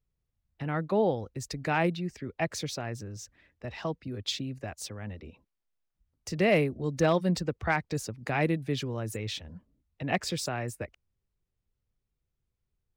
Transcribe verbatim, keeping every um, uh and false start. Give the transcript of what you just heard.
And our goal is to guide you through exercises that help you achieve that serenity. Today, we'll delve into the practice of guided visualization, an exercise that